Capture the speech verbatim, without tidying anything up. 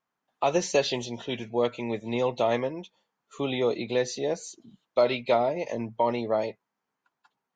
Other sessions included working with Neil Diamond, Julio Iglesias, Buddy Guy and Bonnie Raitt.